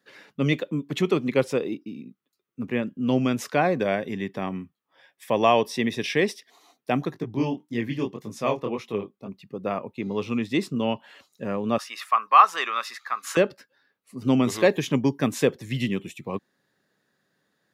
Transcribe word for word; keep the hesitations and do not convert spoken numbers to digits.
Но мне почему-то, вот, мне кажется, и, и, например, No Man's Sky, да, или там Fallout семьдесят шесть, там как-то был, я видел потенциал того, что там типа, да, окей, мы ложились здесь, но э, у нас есть фан-база или у нас есть концепт. В No Man's Sky uh-huh. точно был концепт видения, то есть типа